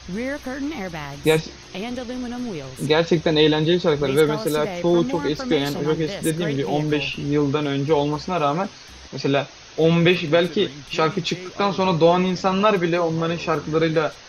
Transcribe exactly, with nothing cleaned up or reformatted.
rear curtain airbags, and aluminum wheels. Gerçekten eğlenceli şarkılar ve mesela çoğu çok eski, yani Ocak dediğim gibi on beş yıldan önce olmasına rağmen mesela on beş belki şarkı çıktıktan sonra doğan insanlar bile onların şarkılarıyla